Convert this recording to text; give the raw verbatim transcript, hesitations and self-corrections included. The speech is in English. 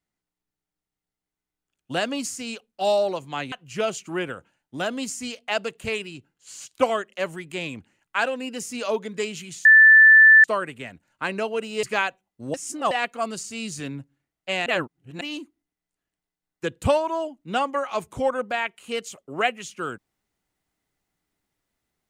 Let me see all of my, not just Ritter. Let me see Ebiketie start every game. I don't need to see Ogundeji start again. I know what he is. He's got one back on the season, and the total number of quarterback hits registered